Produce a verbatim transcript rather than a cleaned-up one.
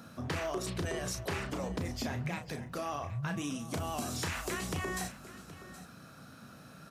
Dos, tres, cuatro, bitch, I got to go. Adiós.